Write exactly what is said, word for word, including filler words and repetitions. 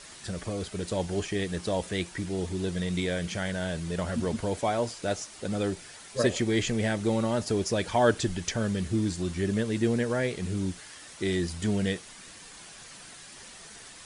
in a post, but it's all bullshit and it's all fake people who live in India and China and they don't have real profiles. That's another right. situation we have going on. So it's like hard to determine who's legitimately doing it right and who is doing it